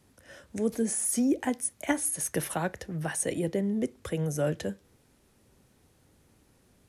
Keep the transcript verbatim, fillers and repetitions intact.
wurde sie als erstes gefragt, was er ihr denn mitbringen sollte.